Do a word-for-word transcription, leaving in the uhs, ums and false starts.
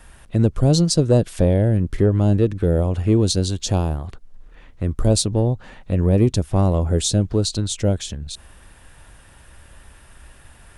In the presence of that fair and pure-minded girl he was as a child, impressible and ready to follow her simplest instructions.